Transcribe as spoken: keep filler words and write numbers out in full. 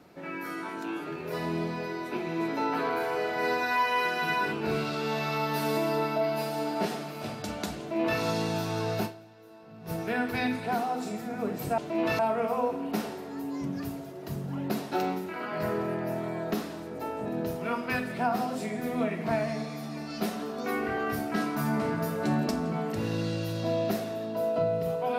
Never meant to cause you in sorrow. Never meant to cause you any pain.